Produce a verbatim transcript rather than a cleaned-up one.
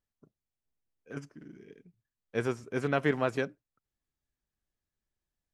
Es, que- ¿eso es, es una afirmación?